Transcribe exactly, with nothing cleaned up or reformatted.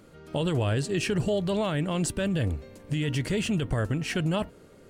Otherwise, it should hold the line on spending. The Education Department should not